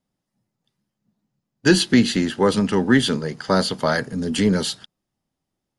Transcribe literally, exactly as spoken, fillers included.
This species was until recently classified in the genus